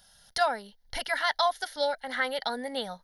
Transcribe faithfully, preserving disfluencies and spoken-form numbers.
Dory, pick your hat off the floor and hang it on the nail.